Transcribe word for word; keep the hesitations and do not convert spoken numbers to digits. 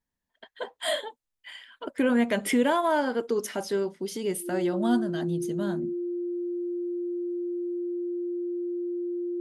어 그럼 약간 드라마가 또 자주 보시겠어요? 영화는 아니지만.